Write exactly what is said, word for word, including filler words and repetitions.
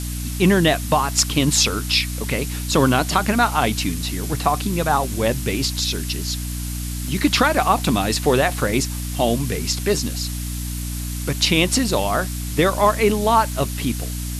internet bots can search, okay? So we're not talking about iTunes here. We're talking about web-based searches. You could try to optimize for that phrase, home-based business. But chances are there are a lot of people